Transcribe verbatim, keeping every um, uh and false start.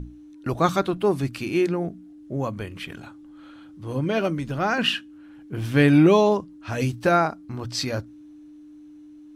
לוקחת אותו וכאילו הוא הבן שלה. ואומר המדרש, ולא הייתה מוציאה